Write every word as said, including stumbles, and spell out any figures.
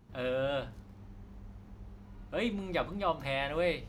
เออเฮ้ยมึงอย่าเพิ่งยอมแพ้นะเว้ย